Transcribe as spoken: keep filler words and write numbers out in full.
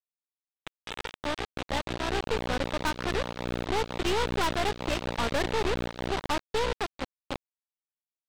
ଗରିବ ପାଖରୁ ମୋ ପ୍ରିୟ ସ୍ୱାଦର କେକ୍ ଅର୍ଡର କରି ମୁଁ